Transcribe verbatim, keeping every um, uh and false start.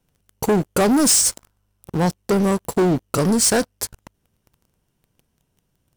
Kokende. Vatten var kokende hett.